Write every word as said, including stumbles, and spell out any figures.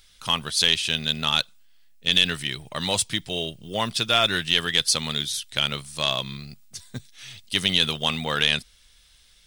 conversation and not an interview. Are most people warm to that, or do you ever get someone who's kind of um, giving you the one-word answer?